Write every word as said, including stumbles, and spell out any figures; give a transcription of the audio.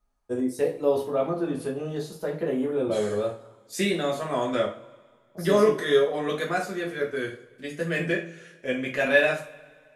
De dise- los programas de diseño y eso está increíble, la verdad. Sí, no, son la onda. Sí, Yo lo sí. que, o lo que más odié, fíjate, tristemente, en mi carrera